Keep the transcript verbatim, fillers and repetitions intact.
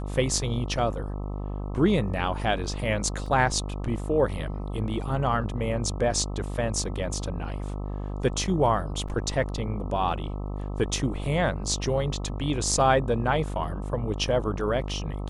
facing each other. Brian now had his hands clasped before him in the unarmed man's best defense against a knife, the two arms protecting the body, the two hands joined to beat aside the knife arm from whichever direction it